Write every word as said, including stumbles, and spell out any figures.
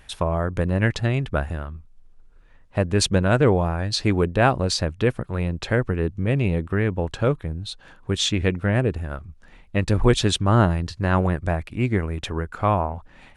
far been entertained by him. Had this been otherwise, he would doubtless have differently interpreted many agreeable tokens which she had granted him, and to which his mind now went back eagerly to recall,